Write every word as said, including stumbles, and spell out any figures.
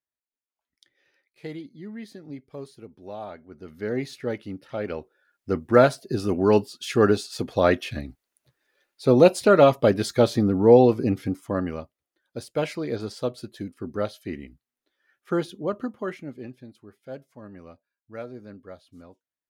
Katie, you recently posted a blog with the very striking title, "The Breast is the World's Shortest Supply Chain." So let's start off by discussing the role of infant formula, especially as a substitute for breastfeeding. First, what proportion of infants were fed formula rather than breast milk,